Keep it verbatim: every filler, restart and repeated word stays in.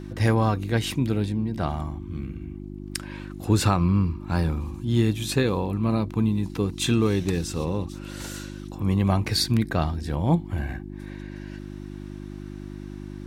대화하기가 힘들어집니다. 음, 고삼, 아유, 이해해 주세요. 얼마나 본인이 또 진로에 대해서 고민이 많겠습니까? 그죠? 네.